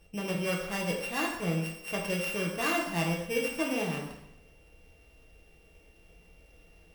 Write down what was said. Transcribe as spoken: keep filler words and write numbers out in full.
None of your private chaplains, such as Sir Galahad, at his command.